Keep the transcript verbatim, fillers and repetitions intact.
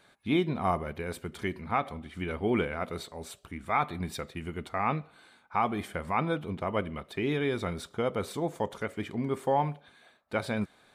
Jeden aber, der es betreten hat, und ich wiederhole, er hat es aus Privatinitiative getan, habe ich verwandelt und dabei die Materie seines Körpers so vortrefflich umgeformt, dass er in